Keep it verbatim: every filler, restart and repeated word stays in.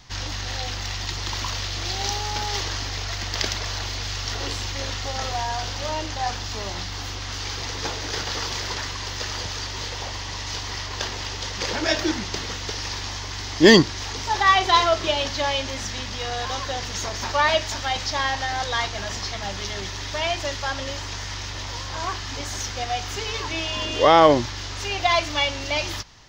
These people are wonderful. Mm. So guys, I hope you're enjoying this video. Don't forget to subscribe to my channel, like and also share my video with friends and families. Oh, this is Keme T V. Wow. See you guys in my next